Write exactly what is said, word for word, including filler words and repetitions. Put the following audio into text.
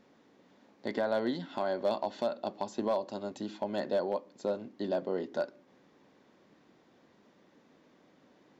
The gallery however offered a possible alternative format that wasn't elaborated.